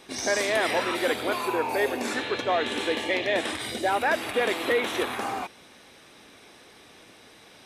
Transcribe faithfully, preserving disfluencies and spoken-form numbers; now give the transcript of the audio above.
ten A M hoping to get a glimpse of their favorite superstars as they came in. Now that's dedication.